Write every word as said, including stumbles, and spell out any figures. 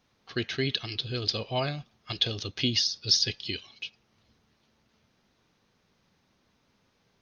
Retreat until the oil, until the peace is secured.